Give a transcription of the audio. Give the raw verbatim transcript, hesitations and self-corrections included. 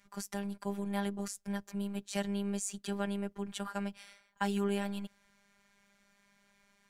Kostelníkovu nelibost nad mými černými síťovanými punčochami a Julianiny